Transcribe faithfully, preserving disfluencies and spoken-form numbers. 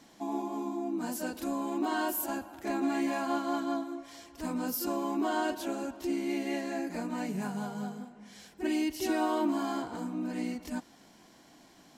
Masatoma Satgamaya Tamasoma Jyotirgamaya Mrityoma Amrita